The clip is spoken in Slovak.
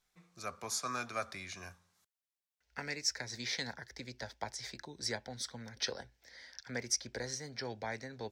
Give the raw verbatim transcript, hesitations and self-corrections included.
za posledné dva týždne. Americká zvýšená aktivita v Pacifiku s Japonskom na čele. Americký prezident Joe Biden bol